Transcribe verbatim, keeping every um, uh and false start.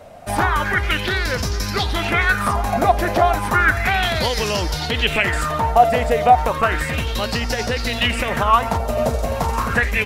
Time with the gears, lock your hands, lock your guns, move in. Overload, in your face. My D J rock the place. My D J taking you so high. Taking you